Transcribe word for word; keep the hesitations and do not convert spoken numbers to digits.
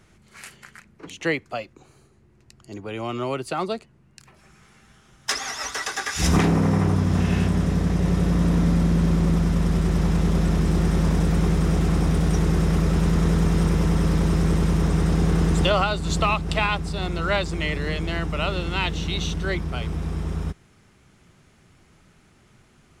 Straight pipe. Anybody want to know what it sounds like? Still has the stock cats and the resonator in there, but other than that, she's straight pipe.